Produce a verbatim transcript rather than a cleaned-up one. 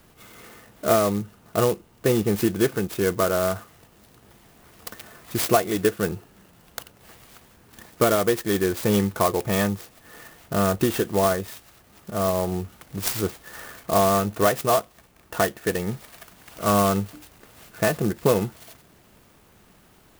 Um, I don't think you can see the difference here, but uh, just slightly different. But uh, basically they're the same cargo pants. Uh, T-shirt wise, um, this is a uh, thrice knot tight fitting on Phantom de Plume.